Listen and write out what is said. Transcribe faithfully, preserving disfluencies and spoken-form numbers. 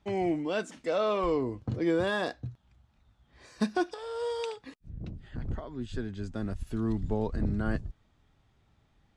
Boom, let's go. Look at that. I probably should have just done a through bolt and nut.